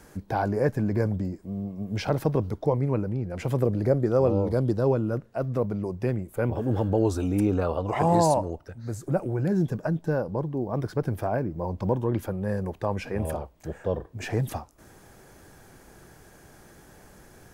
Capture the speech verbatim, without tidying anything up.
التعليقات اللي جنبي مش عارف اضرب بالكوع مين ولا مين، يعني مش عارف اضرب اللي جنبي ده ولا اللي جنبي ده ولا اضرب اللي قدامي، فاهم؟ هنقوم هنبوظ الليله وهنروح آه الاسم وبتاع. بس لا، ولازم تبقى انت برضو عندك ثبات انفعالي، ما هو انت برضو راجل فنان وبتاع، مش هينفع آه مضطر، مش هينفع.